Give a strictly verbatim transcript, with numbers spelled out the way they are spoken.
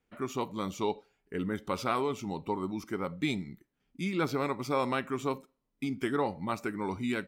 Microsoft lanzó el mes pasado en su motor de búsqueda Bing. Y la semana pasada Microsoft integró más tecnología